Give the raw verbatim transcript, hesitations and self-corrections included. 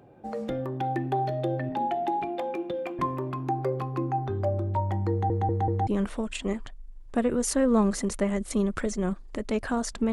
The unfortunate, but it was so long since they had seen a prisoner that they cast many